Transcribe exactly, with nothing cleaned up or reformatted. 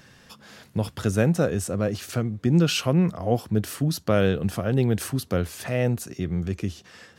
noch präsenter ist, aber ich verbinde schon auch mit Fußball und vor allen Dingen mit Fußballfans eben wirklich